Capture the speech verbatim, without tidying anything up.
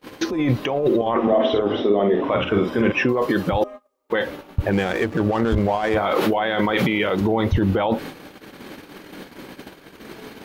Basically, you don't want rough surfaces on your clutch because it's going to chew up your belt quick. And uh, if you're wondering why uh, why I might be uh, going through belt